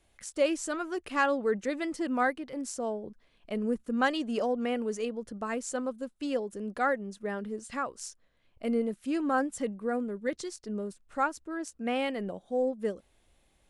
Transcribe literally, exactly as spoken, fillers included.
Next day some of the cattle were driven to market and sold, and with the money the old man was able to buy some of the fields and gardens round his house, and in a few months had grown the richest and most prosperous man in the whole village.